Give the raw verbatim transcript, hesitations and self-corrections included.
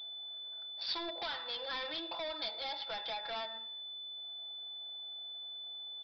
Su Guangning Irene Cohn and S. Rajendran.